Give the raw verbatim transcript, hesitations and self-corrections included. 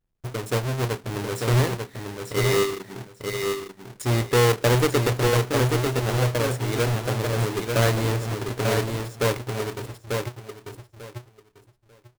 mensajes de recomendaciones. Eh, eh, si te parece que te provoca este contenido para seguir anotando los detalles, los detalles, todo, todo, todo, todo, todo.